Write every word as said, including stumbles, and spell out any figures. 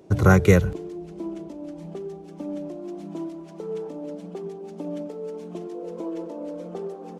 terakhir.